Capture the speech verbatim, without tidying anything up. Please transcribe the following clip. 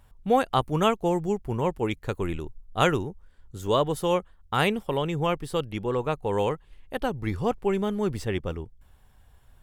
মই আপোনাৰ কৰবোৰ পুনৰ পৰীক্ষা কৰিলো আৰু যোৱা বছৰ আইন সলনি হোৱাৰ পিছত দিব লগা কৰৰ এটা বৃহৎ পৰিমাণ মই বিচাৰি পালোঁ।